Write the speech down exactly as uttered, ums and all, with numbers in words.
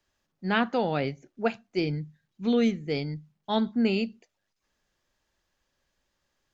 Nad oedd, wedyn, flwyddyn, ond nid